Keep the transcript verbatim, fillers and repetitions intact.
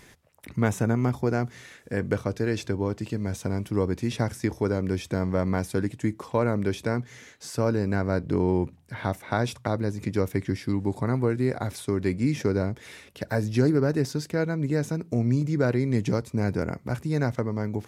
مثلا من خودم به خاطر اشتباهاتی که مثلا تو رابطه شخصی خودم داشتم و مسائلی که توی کارم داشتم، سال نود و هفت هشت قبل از اینکه جا فکر رو شروع بکنم وارد افسردگی شدم که از جایی به بعد احساس کردم دیگه اصلا امیدی برای نجات ندارم. وقتی یه نفر به من گفت